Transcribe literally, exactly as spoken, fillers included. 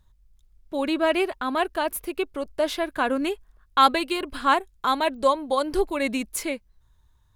পরিবারের আমার কাছ থেকে প্রত্যাশার কারণে আবেগের ভার আমার দম বন্ধ করে দিচ্ছে।